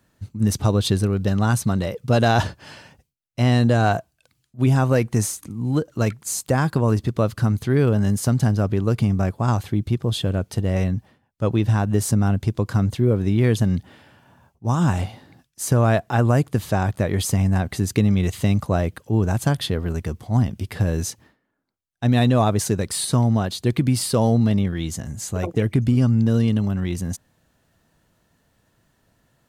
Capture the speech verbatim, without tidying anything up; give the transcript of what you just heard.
when this publishes, it would have been last Monday. But, uh, and, uh, we have like this li- like stack of all these people have come through. And then sometimes I'll be looking like, wow, three people showed up today. And, but we've had this amount of people come through over the years, and why? So I, I like the fact that you're saying that, because it's getting me to think like, oh, that's actually a really good point. Because I mean, I know obviously like so much, there could be so many reasons, like there could be a million and one reasons.